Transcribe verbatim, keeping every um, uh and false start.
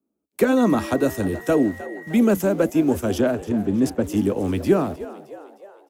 كان ما حدث للتو بمثابة مفاجأة بالنسبة لأوميديار.